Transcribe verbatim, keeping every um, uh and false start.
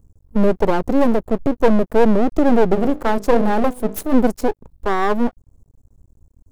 நேத்து ராத்திரி அந்த குட்டி பொண்ணுக்கு நூத்தி ரெண்டு டிகிரி காய்ச்சல்னால ஃபிட்ஸ் வந்துருச்சு. பாவம்.